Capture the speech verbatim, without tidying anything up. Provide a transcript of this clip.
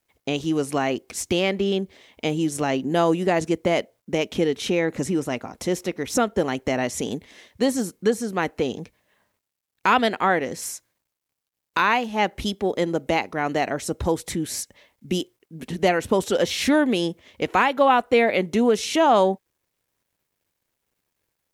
And he was like standing and he's like, no, you guys get that that kid a chair because he was like autistic or something like that. I seen this is this is my thing. I'm an artist. I have people in the background that are supposed to be that are supposed to assure me if I go out there and do a show